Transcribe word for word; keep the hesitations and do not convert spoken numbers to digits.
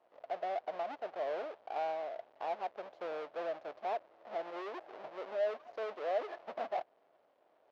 about a month ago, uh, I happened to go into tech, Henry's marriage surgeon.